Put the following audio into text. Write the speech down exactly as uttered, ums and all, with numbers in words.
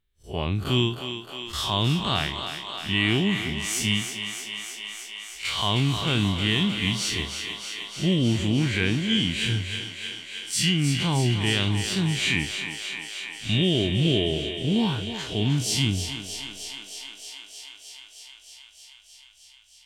还歌，唐代，刘禹锡。长恨言语浅，不如人意深。今朝两相识，脉脉万重心。